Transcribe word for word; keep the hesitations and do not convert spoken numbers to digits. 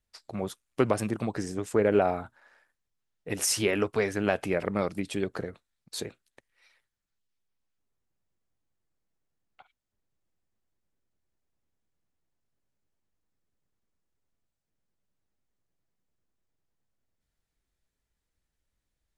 Como, pues va a sentir como que si eso fuera la, el cielo, pues en la tierra, mejor dicho, yo creo. Sí.